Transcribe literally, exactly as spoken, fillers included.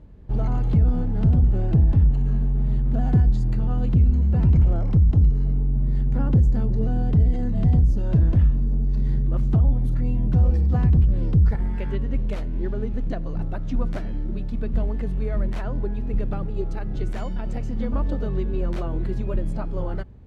Block your number, but I just call you back. Promised I wouldn't answer. My phone screen goes black. Crack, I did it again. You're really the devil, I thought you were a friend. We keep it going cause we are in hell. When you think about me, you touch yourself. I texted your mom, told her leave me alone cause you wouldn't stop blowing up.